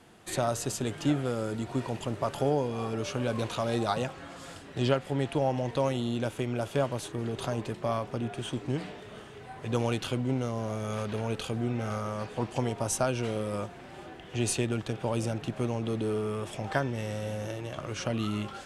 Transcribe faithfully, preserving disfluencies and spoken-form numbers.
C'est assez sélectif, euh, du coup ils ne comprennent pas trop. Euh, le cheval il a bien travaillé derrière. Déjà le premier tour en montant, il a failli me la faire parce que le train n'était pas, pas du tout soutenu. Et devant les tribunes, euh, devant les tribunes euh, pour le premier passage, euh, j'ai essayé de le temporiser un petit peu dans le dos de Francan, mais le cheval il,